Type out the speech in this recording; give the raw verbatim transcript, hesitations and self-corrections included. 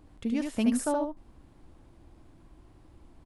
Do you think so?